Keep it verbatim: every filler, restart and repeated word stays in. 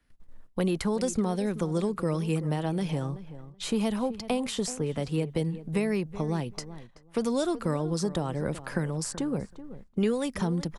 When he told his mother of the little girl he had met on the hill, she had hoped anxiously that he had been very polite, for the little girl was a daughter of Colonel Stuart, newly come to